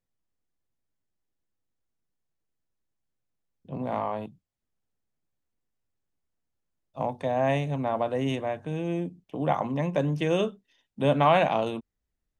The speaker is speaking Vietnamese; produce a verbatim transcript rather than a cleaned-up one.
Đúng rồi. Ok, hôm nào bà đi thì bà cứ chủ động nhắn tin trước, đưa nói là ừ